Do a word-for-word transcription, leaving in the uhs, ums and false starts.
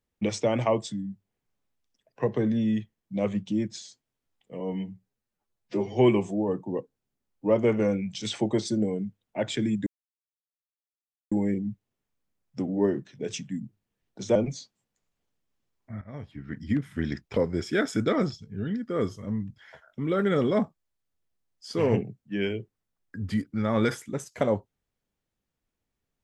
understand how to properly navigate um, the whole of work rather than just focusing on actually doing the work that you do. Does that make sense? Oh, you've, you've really taught this. Yes, it does. It really does. I'm I'm learning a lot. So yeah. Do you, now let's let's kind of